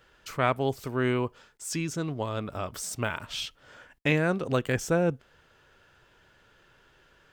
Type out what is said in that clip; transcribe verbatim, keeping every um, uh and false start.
travel through season one of Smash. And like I said,